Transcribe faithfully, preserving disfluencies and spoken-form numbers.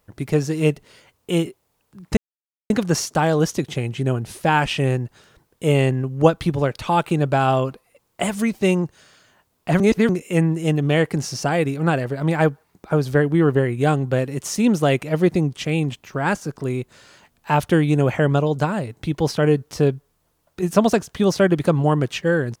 because it it think of the stylistic change, you know, in fashion, in what people are talking about, everything, everything in in American society. Well, not every. I mean, I I was very we were very young, but it seems like everything changed drastically after, you know, hair metal died. People started to. It's almost like people started to become more mature and